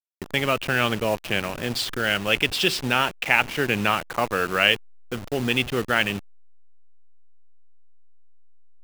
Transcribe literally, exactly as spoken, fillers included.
think about turning on the Golf Channel, Instagram, like it's just not captured and not covered, right? The whole Mini Tour grind. And